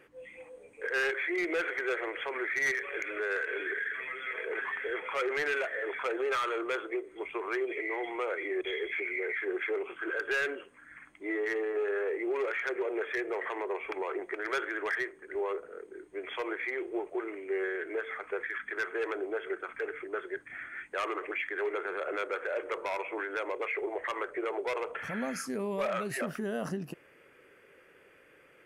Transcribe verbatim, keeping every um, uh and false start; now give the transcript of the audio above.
في مسجد احنا بنصلي فيه القائمين القائمين على المسجد مصرين ان هم في في في, في الاذان يقولوا اشهد ان سيدنا محمد رسول الله. يمكن المسجد الوحيد اللي هو بنصلي فيه، وكل الناس حتى في اختلاف دايما، الناس بتختلف في المسجد. يا عم ما تقولش كده، يقول لك انا بتادب مع رسول الله، ما اقدرش اقول محمد كده مجرد خلاص. هو شوف يا اخي